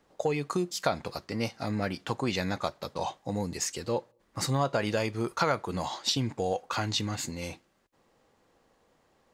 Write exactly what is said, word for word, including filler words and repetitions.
こういう空気感とかってね、あんまり得意じゃなかったと思うんですけど、そのあたりだいぶ科学の進歩を感じますね。